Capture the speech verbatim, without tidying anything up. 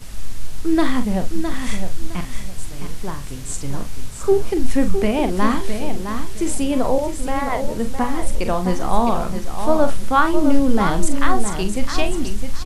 Madam, madam, effortlessly laughing still. Who can forbear laughing to see an old man with a basket on his arm, full of fine new lamps, asking to change